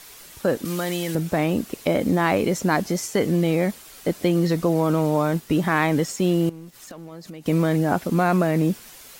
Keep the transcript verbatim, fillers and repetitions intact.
put money in the bank at night. It's not just sitting there, that things are going on behind the scenes. Someone's making money off of my money.